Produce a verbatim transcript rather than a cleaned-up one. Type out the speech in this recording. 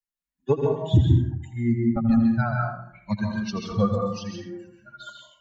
Dotąd, póki pamiętamy o tych, którzy odchodzą, żyją wśród nas.